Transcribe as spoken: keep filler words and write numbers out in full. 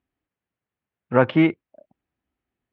Rocky